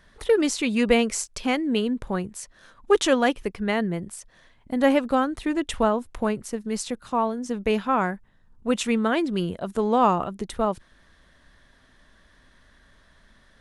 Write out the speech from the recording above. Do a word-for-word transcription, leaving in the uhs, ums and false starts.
through Mister Eubank's ten main points, which are like the commandments, and I have gone through the twelve points of Mister Collins of Behar, which remind me of the law of the twelve.